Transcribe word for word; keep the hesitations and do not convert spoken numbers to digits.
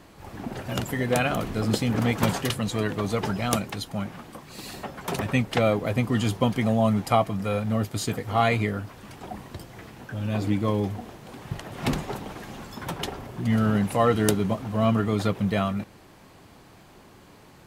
I haven't figured that out. It doesn't seem to make much difference whether it goes up or down at this point. I think uh, I think we're just bumping along the top of the North Pacific High here, and as we go nearer and farther, the barometer goes up and down.